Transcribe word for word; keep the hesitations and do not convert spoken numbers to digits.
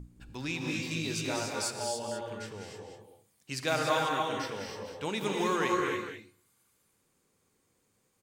Believe me, He has got us all under control. He's got it all under control. Don't even worry.